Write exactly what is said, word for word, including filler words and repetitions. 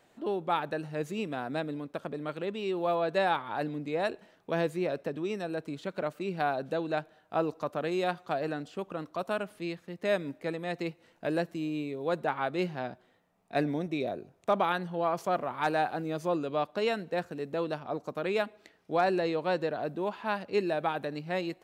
بعد الهزيمة أمام المنتخب المغربي ووداع المونديال، وهذه التدوين التي شكر فيها الدولة القطرية قائلا شكرا قطر في ختام كلماته التي ودع بها المونديال. طبعا هو أصر على أن يظل باقيا داخل الدولة القطرية وألا يغادر الدوحة إلا بعد نهاية